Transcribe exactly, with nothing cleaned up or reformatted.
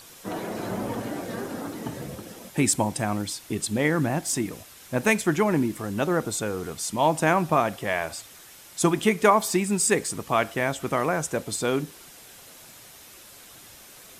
Hey, small towners, it's Mayor Matt Seal, and thanks for joining me for another episode of Small Town Podcast. So we kicked off season six of the podcast with our last episode,